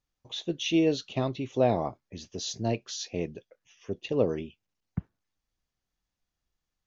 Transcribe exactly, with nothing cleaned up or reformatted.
Oxfordshire's county flower is the snake's head fritillary.